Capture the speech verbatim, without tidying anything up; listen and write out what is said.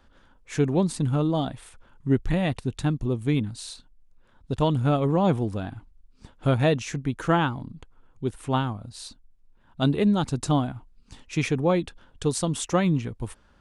should once in her life repair to the temple of Venus, that on her arrival there her head should be crowned with flowers, and in that attire she should wait till some stranger performed